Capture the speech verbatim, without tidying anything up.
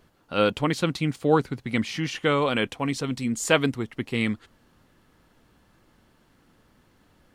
a twenty seventeen fourth, which became Shushko, and a twenty seventeen seventh, which became